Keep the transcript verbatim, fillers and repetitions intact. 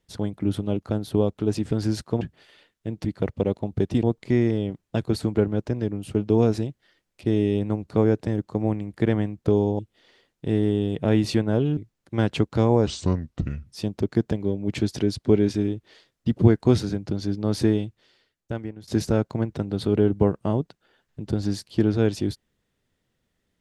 o incluso no alcanzo a clasificar, entonces como en Twicar para competir. Tengo que acostumbrarme a tener un sueldo base que nunca voy a tener como un incremento eh, adicional. Me ha chocado bastante. Siento que tengo mucho estrés por ese tipo de cosas, entonces no sé, también usted estaba comentando sobre el burnout, entonces quiero saber si usted...